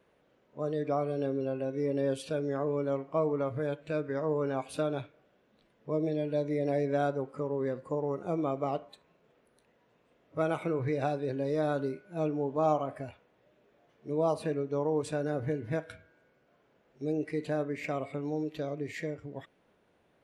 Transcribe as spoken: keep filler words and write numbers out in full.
وأن يجعلنا من الذين يستمعون القول فيتبعون أحسنه ومن الذين إذا ذكروا يذكرون. أما بعد، فنحن في هذه الليالي المباركة نواصل دروسنا في الفقه من كتاب الشرح الممتع للشيخ محمد